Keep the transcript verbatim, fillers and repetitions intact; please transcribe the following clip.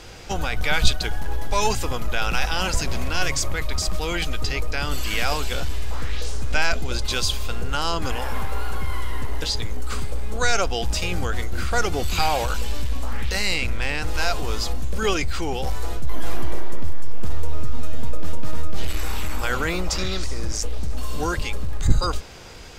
Oh my gosh, it took both of them down. I honestly did not expect Explosion to take down Dialga. That was just phenomenal. Just incredible teamwork, incredible power. Dang, man, that was really cool. My Rain team is working perfect.